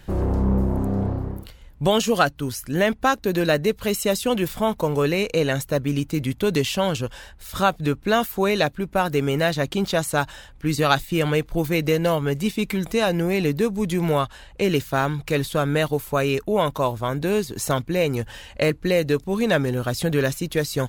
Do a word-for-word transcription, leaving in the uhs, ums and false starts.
Bonjour à tous. L'impact de la dépréciation du franc congolais et l'instabilité du taux de change frappent de plein fouet la plupart des ménages à Kinshasa. Plusieurs affirment éprouver d'énormes difficultés à nouer les deux bouts du mois. Et les femmes, qu'elles soient mères au foyer ou encore vendeuses, s'en plaignent. Elles plaident pour une amélioration de la situation.